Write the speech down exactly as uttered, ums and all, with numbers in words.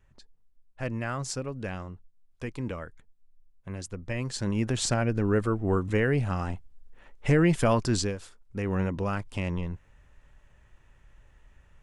had now settled down, thick and dark, and as the banks on either side of the river were very high, Harry felt as if they were in a black canyon.